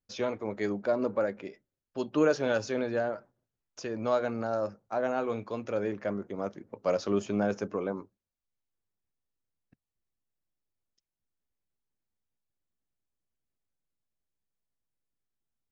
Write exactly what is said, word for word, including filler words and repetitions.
como que educando para que futuras generaciones ya se, no hagan nada, hagan algo en contra del cambio climático para solucionar este problema.